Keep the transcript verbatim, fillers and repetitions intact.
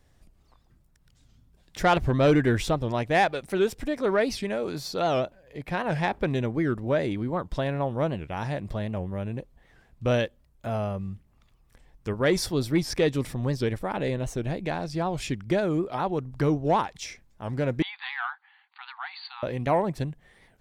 try to promote it or something like that. But for this particular race, you know, it was uh, it kind of happened in a weird way. We weren't planning on running it. I hadn't planned on running it. But um, the race was rescheduled from Wednesday to Friday, and I said, hey, guys, y'all should go. I would go watch. I'm going to be there for the race uh, in Darlington.